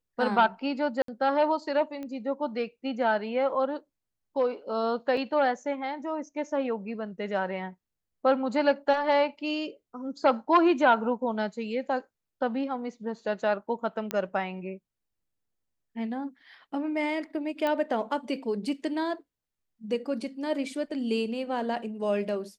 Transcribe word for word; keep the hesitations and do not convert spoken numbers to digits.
पर हाँ। बाकी जो जनता है वो सिर्फ इन चीजों को देखती जा रही है, और कोई अ, कई तो ऐसे हैं जो इसके सहयोगी बनते जा रहे हैं। पर मुझे लगता है कि हम सबको ही जागरूक होना चाहिए, ता- तभी हम इस भ्रष्टाचार को खत्म कर पाएंगे। है ना। अब मैं तुम्हें क्या बताऊं, अब देखो जितना, देखो जितना रिश्वत लेने वाला इन्वॉल्व है उस